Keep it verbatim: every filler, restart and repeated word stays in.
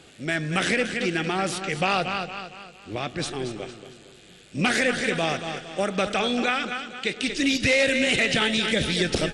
मैं मगरिब की नमाज के बाद वापस आऊंगा, मगरिब के बाद, और बताऊंगा कि कितनी देर में है जानी कैफियत।